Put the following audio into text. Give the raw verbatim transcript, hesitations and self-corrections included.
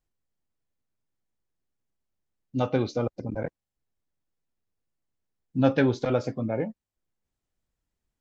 ¿No te gustó la secundaria? ¿No te gustó la secundaria?